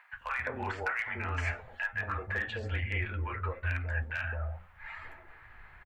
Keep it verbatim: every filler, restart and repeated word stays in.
Only the worst criminals and the contagiously ill were condemned and died.